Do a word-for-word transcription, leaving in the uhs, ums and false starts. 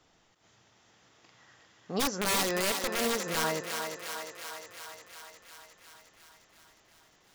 Не знаю, этого не знает.